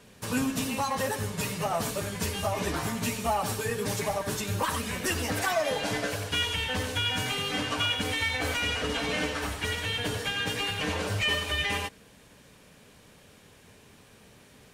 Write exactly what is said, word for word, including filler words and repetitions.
Blue jean bottle, baby, blue jean bottle, blue jean bottle, baby, blue jean bottle, baby, won't you bottle blue jean bottle again? Blue jean, go!